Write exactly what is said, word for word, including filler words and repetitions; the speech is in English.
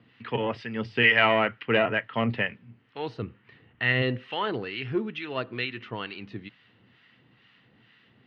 course, and you'll see how I put out that content. Awesome. And finally, who would you like me to try and interview?